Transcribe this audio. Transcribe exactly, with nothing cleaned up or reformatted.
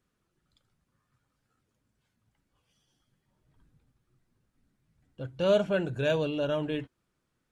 The turf and gravel around it